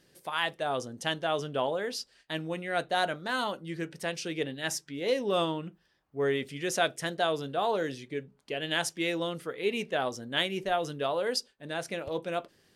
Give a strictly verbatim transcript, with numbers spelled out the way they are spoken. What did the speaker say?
five thousand dollars, ten thousand dollars. And when you're at that amount, you could potentially get an S B A loan where if you just have ten thousand dollars, you could get an S B A loan for eighty thousand dollars, ninety thousand dollars. And that's going to open up